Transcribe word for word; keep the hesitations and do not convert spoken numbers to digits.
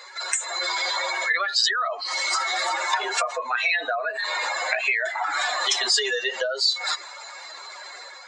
Pretty much zero. If I put my hand on it right here, you can see that it does